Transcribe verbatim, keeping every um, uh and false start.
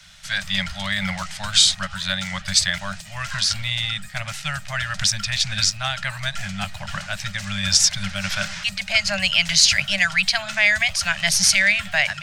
fit the employee in the workforce, representing what they stand for. Workers need kind of a third-party representation that is not government and not corporate. I think it really is to their benefit. It depends on the industry. In a retail environment, it's not necessary, but